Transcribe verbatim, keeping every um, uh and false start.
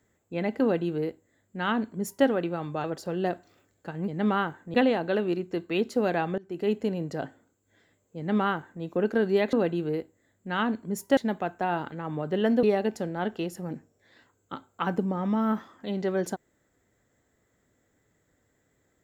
எனக்கு வடிவு, நான் மிஸ்டர் வடிவாம்பா அவர் சொல்ல, கண் என்னம்மா நிகளை அகல விரித்து பேச்சு வராமல் திகைத்து நின்றாள். என்னம்மா நீ கொடுக்குற ரியாக்ஷன் வடிவு, நான் மிஸ்டர்னை பார்த்தா நான் முதல்லேருந்து வழியாக சொன்னார் கேசவன். அது மாமா என்றவள்